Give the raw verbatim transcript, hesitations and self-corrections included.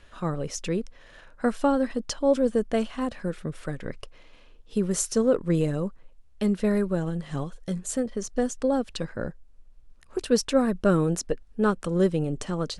Harley Street, her father had told her that they had heard from Frederick. He was still at Rio, and very well in health, and sent his best love to her, which was dry bones, but not the living intelligence